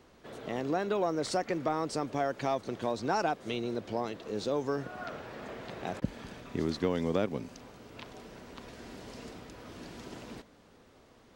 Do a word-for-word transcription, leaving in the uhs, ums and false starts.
And Lendl on the second bounce, umpire Kaufman calls not up, meaning the point is over. He was going with that one.